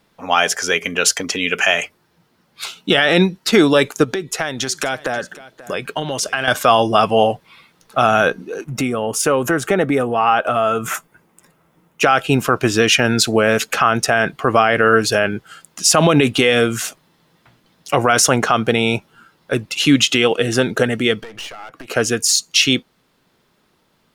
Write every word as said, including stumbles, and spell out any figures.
wise because they can just continue to pay. Yeah, and two, like the Big Ten just got that like almost N F L level uh, deal. So there's going to be a lot of jockeying for positions with content providers and someone to give a wrestling company a huge deal isn't going to be a big shock because it's cheap